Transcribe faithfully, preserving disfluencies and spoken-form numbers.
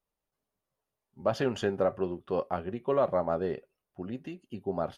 Va ser un centre productor agrícola, ramader, polític i comercial.